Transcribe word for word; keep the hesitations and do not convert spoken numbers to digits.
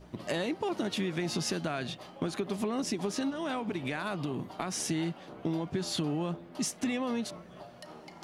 É importante viver em sociedade, mas o que eu tô falando assim, você não é obrigado a ser uma pessoa extremamente